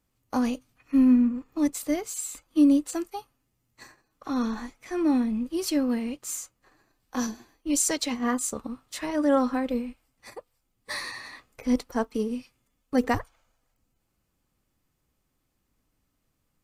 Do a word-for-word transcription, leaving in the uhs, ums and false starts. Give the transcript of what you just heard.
Oh wait, hmm, what's this? You need something? Aw, oh, come on, use your words. Ah, oh, you're such a hassle. Try a little harder. Good puppy. Like that?